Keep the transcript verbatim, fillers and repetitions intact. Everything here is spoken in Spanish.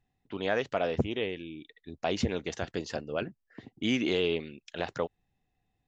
oportunidades para decir el, el país en el que estás pensando, ¿vale? Y eh, las preguntas